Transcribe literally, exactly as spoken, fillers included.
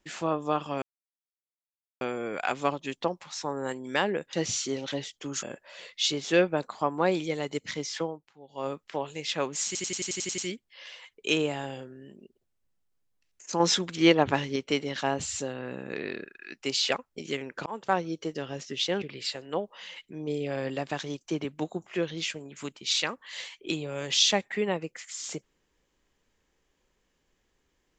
Il faut avoir, heu heu, avoir du temps pour son animal. Ça, si elle reste toujours, heu, chez eux, bah, crois-moi, il y a la dépression pour, heu, pour les chats aussi et hem sans oublier la variété des races, heu, des chiens. Il y a une grande variété de races de chiens, que les chats n'ont, mais heu, la variété, elle est beaucoup plus riche au niveau des chiens et heu, chacune avec ses